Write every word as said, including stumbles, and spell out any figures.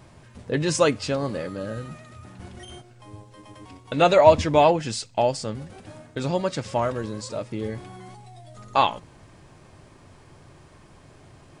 They're just like chilling there, man. Another Ultra Ball, which is awesome. There's a whole bunch of farmers and stuff here. Oh.